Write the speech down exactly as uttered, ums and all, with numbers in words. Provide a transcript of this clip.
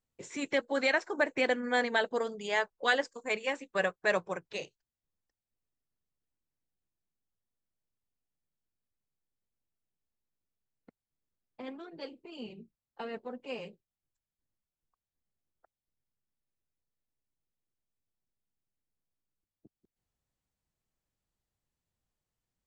Si te pudieras convertir en un animal por un día, ¿cuál escogerías y pero, pero por qué? En un delfín. A ver, ¿por qué?